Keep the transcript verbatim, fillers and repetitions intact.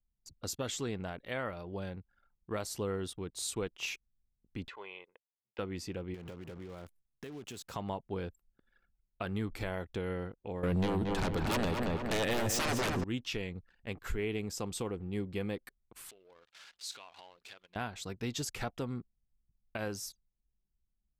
especially in that era when wrestlers would switch between W C W and W W F. They would just come up with a new character or a new type of gimmick, and instead of like reaching and creating some sort of new gimmick for Scott Hall and Kevin Nash, like they just kept them as